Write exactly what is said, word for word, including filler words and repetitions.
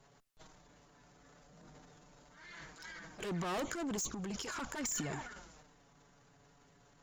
Рыбалка в Республике Хакасия.